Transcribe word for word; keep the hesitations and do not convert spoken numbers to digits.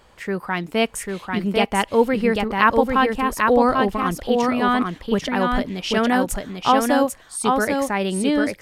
True Crime Fix. True Crime you can Fix. Get that over here through Apple Podcasts or over on Patreon, which I will put in the show notes. Also, super exciting news.